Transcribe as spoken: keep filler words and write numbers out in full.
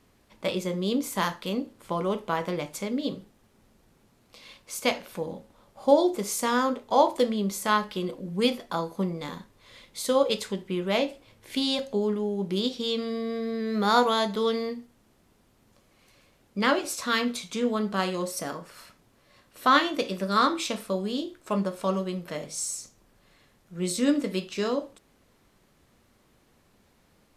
There is a mim sakin followed by the letter mim. Step four. Hold the sound of the mim sakin with a ghunna. So it would be read في قلوبهم مرض. Now it's time to do one by yourself. Find the idgham shafawi from the following verse. Resume the video.